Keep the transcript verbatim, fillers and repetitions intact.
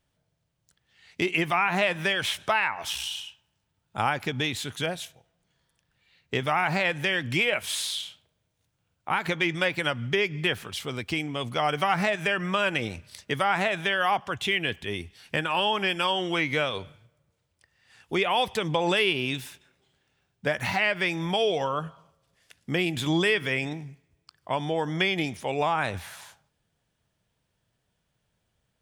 If I had their spouse, I could be successful. If I had their gifts, I could be making a big difference for the kingdom of God. If I had their money, if I had their opportunity, and on and on we go. We often believe that having more means living a more meaningful life.